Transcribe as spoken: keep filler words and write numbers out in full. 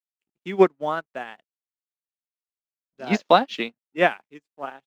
He would want that. He's that flashy. Yeah, he's flashy.